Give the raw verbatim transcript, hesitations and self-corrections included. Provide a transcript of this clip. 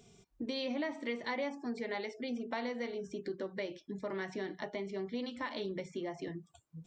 Dirige las tres áreas funcionales principales del Instituto Beck: información, atención clínica e investigación.